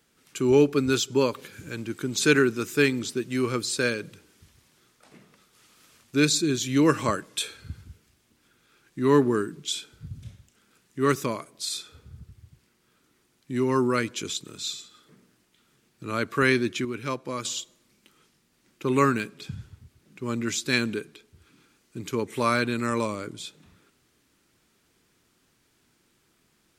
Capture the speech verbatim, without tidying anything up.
to open this book and to consider the things that you have said. This is your heart, your words, your thoughts, your righteousness. And I pray that you would help us to learn it, to understand it, and to apply it in our lives.